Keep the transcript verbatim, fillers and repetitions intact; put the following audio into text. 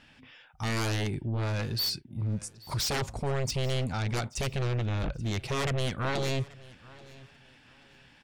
I was self-quarantining. I got taken out of the, the academy early.